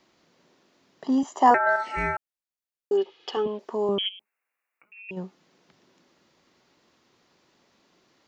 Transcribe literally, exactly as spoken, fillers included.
Please tell me to Tangpo.